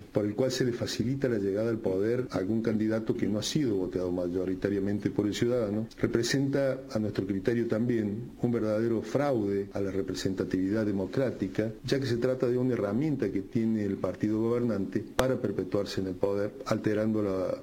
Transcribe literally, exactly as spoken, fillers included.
por el cual se le facilita la llegada al poder a algún candidato que no ha sido votado mayoritariamente por el ciudadano, representa a nuestro criterio también un verdadero fraude a la representatividad democrática, ya que se trata de una herramienta que tiene el partido gobernante para perpetuarse en el poder, alterando la